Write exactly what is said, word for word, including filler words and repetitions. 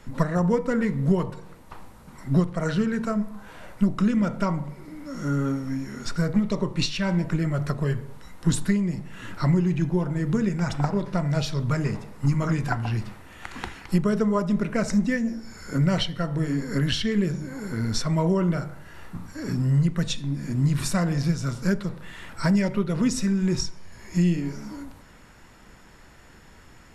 Проработали год. Год прожили там. Ну, климат там, э, сказать, ну, такой песчаный климат, такой пустынный. А мы люди горные были, наш народ там начал болеть. Не могли там жить. И поэтому в один прекрасный день наши как бы решили самовольно, не, поч... не встали здесь этот, они оттуда выселились и